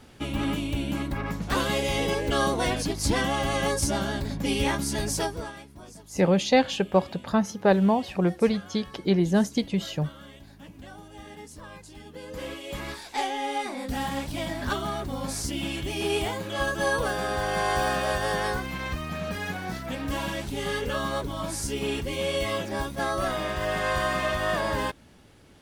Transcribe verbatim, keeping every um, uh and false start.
Ses recherches portent principalement sur le politique et les institutions.